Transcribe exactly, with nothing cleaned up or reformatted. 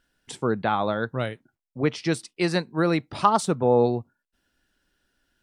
for a dollar. Right. Which just isn't really possible